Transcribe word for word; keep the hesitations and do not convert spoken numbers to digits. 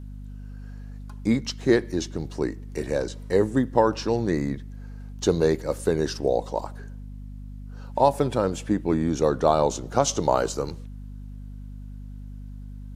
Each kit is complete. It has every part you'll need to make a finished wall clock. Oftentimes people use our dials and customize them,